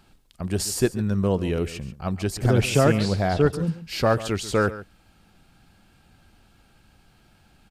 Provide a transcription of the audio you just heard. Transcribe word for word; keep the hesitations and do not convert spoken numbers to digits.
I'm just, just sitting in the middle of the ocean. I'm just kind of seeing what happens. Circling? Sharks are circling.